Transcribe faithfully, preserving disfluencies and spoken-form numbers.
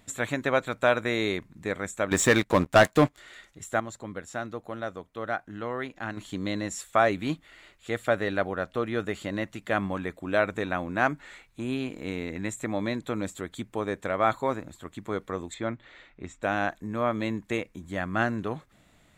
Nuestra gente va a tratar de, de restablecer el contacto. Estamos conversando con la doctora Lori Ann Jiménez Faibi, jefa del Laboratorio de Genética Molecular de la UNAM, y eh, en este momento nuestro equipo de trabajo, nuestro equipo de producción está nuevamente llamando